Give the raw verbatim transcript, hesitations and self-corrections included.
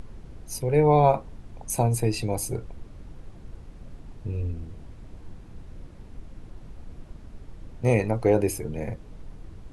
それは賛成します。うん。ねえ、なんか嫌ですよね。